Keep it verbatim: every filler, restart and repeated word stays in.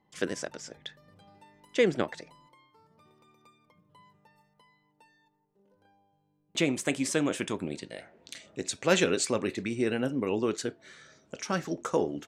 for this episode. James Naughtie. James, thank you so much for talking to me today. It's a pleasure. It's lovely to be here in Edinburgh, although it's a, a trifle cold.